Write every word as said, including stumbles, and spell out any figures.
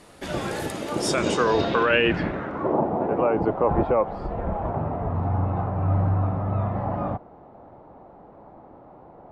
Central Parade with loads of coffee shops.